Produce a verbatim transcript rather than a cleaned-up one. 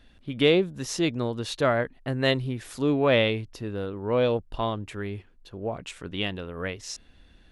He gave the signal to start, and then he flew away to the royal palm tree to watch for the end of the race.